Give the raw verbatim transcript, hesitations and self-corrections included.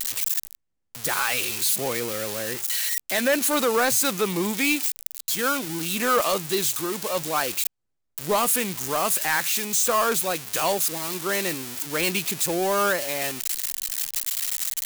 dying, spoiler alert. And then for the rest of the movie, your leader of this group of, like, rough and gruff action stars like Dolph Lundgren and Randy Couture and